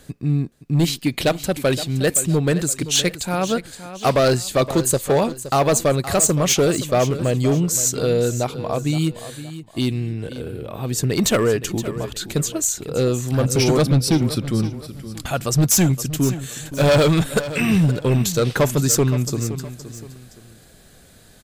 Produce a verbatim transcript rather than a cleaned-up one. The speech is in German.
n- nicht geklappt hat, weil ich im letzten Moment es gecheckt habe, aber ich war kurz davor, aber es war eine krasse Masche. Ich war mit meinen Jungs äh, nach dem Abi in, äh, habe ich so eine Interrail-Tour gemacht. Kennst du das? Äh, wo man so was mit Zügen zu tun. Hat was mit Zügen zu tun. Ähm, und dann kauft man sich so ein, so ein